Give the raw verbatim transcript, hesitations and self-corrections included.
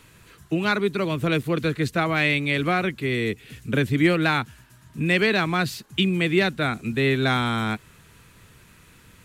Un árbitro, González Fuertes, que estaba en el V A R, que recibió la nevera más inmediata de la